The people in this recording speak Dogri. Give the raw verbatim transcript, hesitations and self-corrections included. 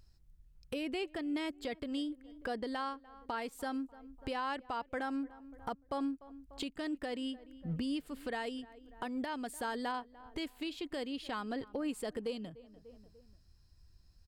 एह्दे कन्नै चटनी, कदला, पायसम, पयार papadum, appam, chicken curry, beef fry, अंडा मसाला ते फिश करी शामल होई सकदे न।